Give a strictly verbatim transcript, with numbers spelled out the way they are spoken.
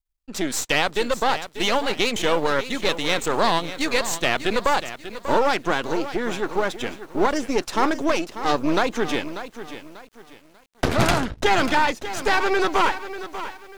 To Stabbed in the Butt, the only game show where if you get the answer wrong, you get stabbed in the butt. All right, Bradley, here's your question. What is the atomic weight of nitrogen? Get him, guys! Stab him in the butt!